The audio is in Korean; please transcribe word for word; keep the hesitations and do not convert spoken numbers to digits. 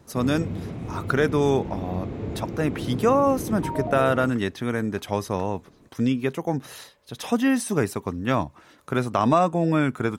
저는 아, 그래도 어, 적당히 비겼으면 좋겠다라는 예측을 했는데 져서 분위기가 조금 처질 수가 있었거든요. 그래서 남아공을 그래도